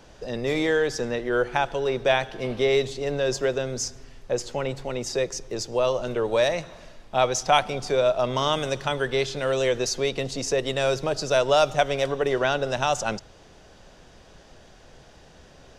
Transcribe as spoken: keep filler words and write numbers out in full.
and New Year's, and that you're happily back engaged in those rhythms as twenty twenty-six is well underway. I was talking to a, a mom in the congregation earlier this week, and she said, you know, as much as I loved having everybody around in the house, I'm